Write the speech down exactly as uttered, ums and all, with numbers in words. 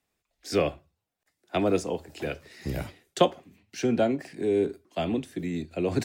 So, haben wir das auch geklärt. Ja. Top. Schönen Dank, äh, Raimund, für die Erläuterung.